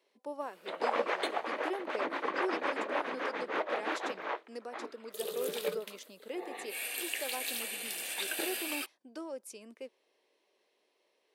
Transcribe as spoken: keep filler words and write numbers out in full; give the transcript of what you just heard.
поваги, довіри та підтримки люди будуть прагнути до покращень, не бачитимуть загрози у зовнішній критиці і ставатимуть більш відкритими до оцінки.